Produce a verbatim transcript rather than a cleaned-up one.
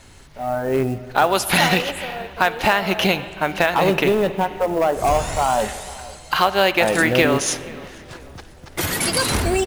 Sorry. I was panicking. I'm panicking. I'm panicking. I was being attacked from like all sides. How did I get I three kills? You got three